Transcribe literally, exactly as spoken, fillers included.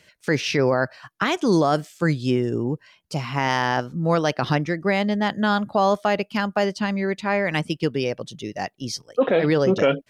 for sure. I'd love for you to have more like a hundred grand in that non-qualified account by the time you retire. And I think you'll be able to do that easily. Okay. I really okay. do.